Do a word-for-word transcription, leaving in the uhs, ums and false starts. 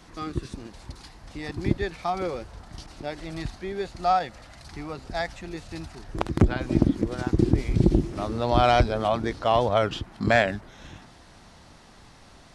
consciousness. He admitted, however, that in his previous life he was actually sinful. That is Shivaratri, Nanda Maharaj and all the cowherds men